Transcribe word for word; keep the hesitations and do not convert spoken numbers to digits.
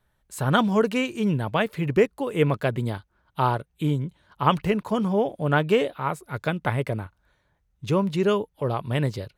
ᱥᱟᱱᱟᱢ ᱦᱚᱲ ᱜᱮ ᱤᱧ ᱱᱟᱯᱟᱭ ᱯᱷᱤᱰᱵᱮᱠ ᱠᱚ ᱮᱢ ᱟᱠᱟᱫᱤᱧᱟᱹ ᱟᱨ ᱤᱧ ᱟᱢ ᱴᱷᱮᱱ ᱠᱷᱚᱱ ᱦᱚᱸ ᱚᱱᱟ ᱜᱮ ᱟᱸᱥ ᱟᱠᱟᱱ ᱛᱟᱦᱮᱸ ᱠᱟᱱᱟ ᱾ (ᱡᱚᱢᱡᱤᱨᱟᱹᱣ ᱚᱲᱟᱜ ᱢᱚᱱᱮᱡᱟᱨ)